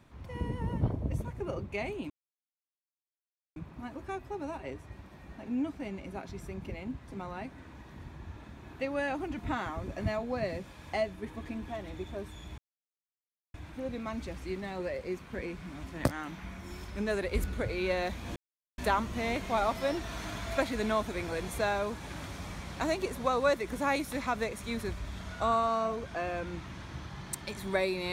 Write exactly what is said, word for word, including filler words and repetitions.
It's like a little game. Like, look how clever that is. Like, nothing is actually sinking in to my leg. They were a hundred pounds and they're worth every fucking penny, because if you live in Manchester, you know that it is pretty, I'll turn it around, you know that it is pretty uh, damp here quite often, especially the north of England. So I think it's well worth it, because I used to have the excuse of, oh, um, it's raining,